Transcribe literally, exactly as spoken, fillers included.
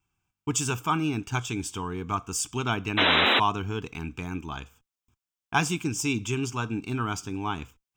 which is a funny and touching story about the split identity of fatherhood and band life. As you can see, Jim's led an interesting life,